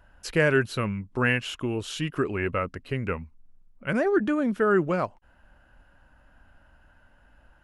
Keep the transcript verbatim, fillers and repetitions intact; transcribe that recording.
scattered some branch schools secretly about the kingdom, and they were doing very well.